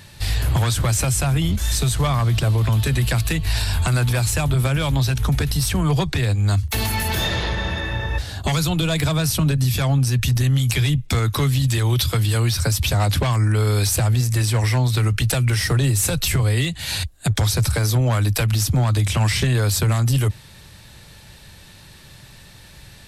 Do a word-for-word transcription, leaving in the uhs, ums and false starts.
reçoit Sassari ce soir avec la volonté d'écarter un adversaire de valeur dans cette compétition européenne. En raison de l'aggravation des différentes épidémies, grippe, Covid et autres virus respiratoires, le service des urgences de l'hôpital de Cholet est saturé. Pour cette raison, l'établissement a déclenché ce lundi le